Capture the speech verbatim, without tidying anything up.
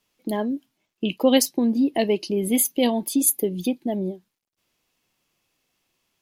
Au Viêt Nam, il correspondit avec les espérantistes vietnamiens.